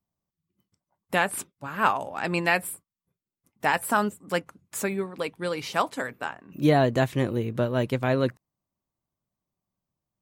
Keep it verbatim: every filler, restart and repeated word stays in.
That's wow. I mean, that's that sounds like so you were like really sheltered then. Yeah, definitely. But like if I look